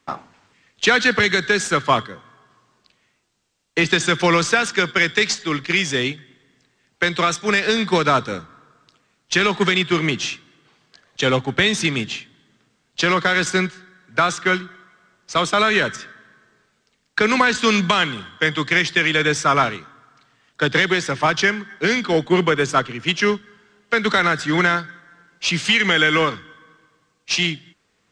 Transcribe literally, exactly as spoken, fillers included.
Ceea ce pregătesc să facă este să folosească pretextul crizei pentru a spune încă o dată celor cu venituri mici, celor cu pensii mici, celor care sunt dascăli sau salariați, că nu mai sunt bani pentru creșterile de salarii, că trebuie să facem încă o curbă de sacrificiu pentru ca națiunea și firmele lor și